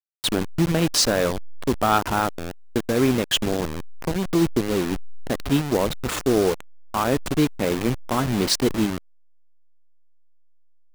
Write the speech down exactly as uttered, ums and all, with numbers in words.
who made sail for Bar Harbor the very next morning probably believed that he was a fraud hired for the occasion by Mister E.